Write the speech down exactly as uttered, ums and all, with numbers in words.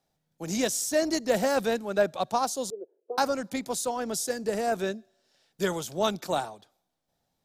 When he ascended to heaven, when the apostles, five hundred people saw him ascend to heaven, there was one cloud.